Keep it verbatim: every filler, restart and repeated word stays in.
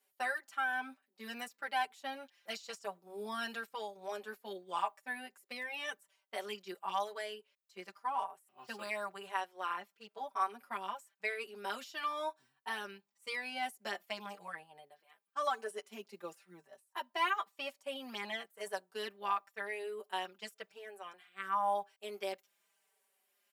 third time doing this production. It's just a wonderful, wonderful walkthrough experience that leads you all the way to the cross, awesome. To where we have live people on the cross. Very emotional, um, serious, but family-oriented event. How long does it take to go through this? About fifteen minutes is a good walkthrough. Um, just depends on how in-depth